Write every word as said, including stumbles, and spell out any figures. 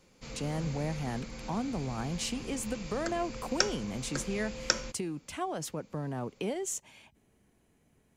Jan Warehand on the line. She is the burnout queen, and she's here to tell us what burnout is